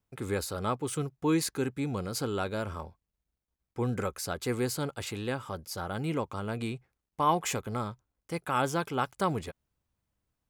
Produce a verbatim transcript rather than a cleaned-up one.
व्यसनापसून पयस करपी मनसल्लागार हांव, पूण ड्रग्साचें व्यसन आशिल्ल्या हज्जारांनी लोकांलागीं पावंक शकना तें काळजाक लागता म्हज्या.